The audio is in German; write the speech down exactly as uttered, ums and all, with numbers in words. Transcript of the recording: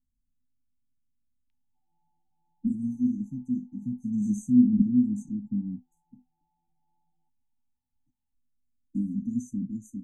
Ich hatte, ich hatte diese Film in Dosis angeguckt. Ja, das ist so, das ist so.